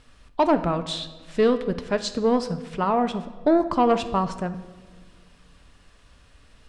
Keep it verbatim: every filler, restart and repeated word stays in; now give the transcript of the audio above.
Other boats, filled with vegetables and flowers of all colors, passed them.